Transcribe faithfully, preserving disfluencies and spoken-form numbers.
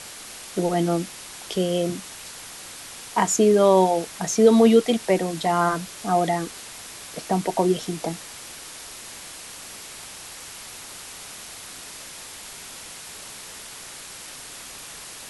bueno, que ha sido, ha sido muy útil, pero ya ahora está un poco viejita.